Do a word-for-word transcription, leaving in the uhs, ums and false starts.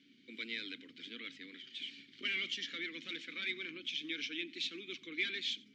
Compañía del Deporte. Señor García, buenas noches. Buenas noches, Javier González Ferrari. Buenas noches, señores oyentes. Saludos cordiales